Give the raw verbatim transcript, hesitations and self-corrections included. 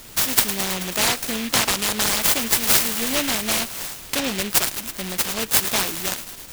事情呢，我们都要听爸爸妈妈，甚至是爷爷奶奶跟我们讲，我们才会知道一样。